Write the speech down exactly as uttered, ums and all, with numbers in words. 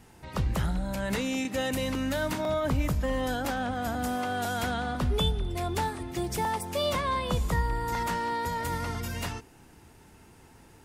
ನಾನೀಗ ನಿನ್ನ ಮೋಹಿತ, ನಿನ್ನ ಮಾತು ಜಾಸ್ತಿ ಆಯಿತಾ.